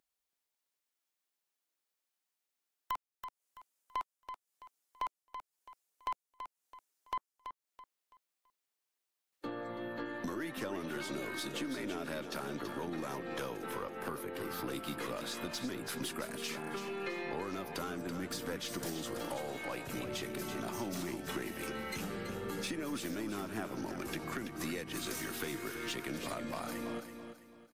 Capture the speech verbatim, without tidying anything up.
Marie Callender's knows that you may not have time to roll out dough for a perfectly flaky crust that's made from scratch, or enough time to mix vegetables with all white meat chicken in a homemade gravy. She knows you may not have a moment to crimp the edges of your favorite chicken pot pie.